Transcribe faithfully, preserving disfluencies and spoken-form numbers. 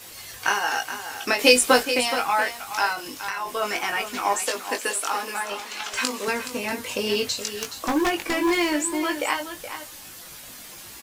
uh, my Facebook, Facebook fan art um, album, and I can also put this on my Tumblr fan page. Oh my goodness, look at, look at